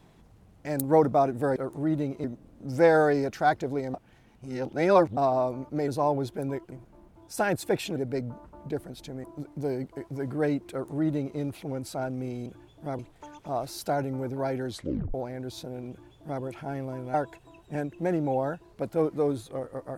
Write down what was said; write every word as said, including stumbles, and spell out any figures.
and wrote about it very, uh, reading it very attractively. And Naylor uh, has always been the science fiction had a big difference to me. The the great uh, reading influence on me, uh, starting with writers like Poul Anderson and Robert Heinlein and Ark, and many more. But th those are, are